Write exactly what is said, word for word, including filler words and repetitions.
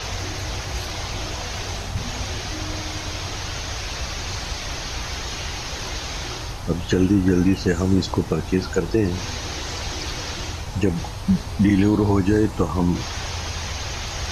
अब जल्दी जल्दी से हम इसको परचेज़ करते हैं। जब डिलीवर हो जाए तो हम